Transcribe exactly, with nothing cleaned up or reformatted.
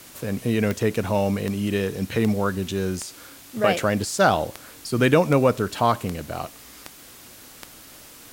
and, you know, take it home and eat it and pay mortgages right. by trying to sell. So they don't know what they're talking about.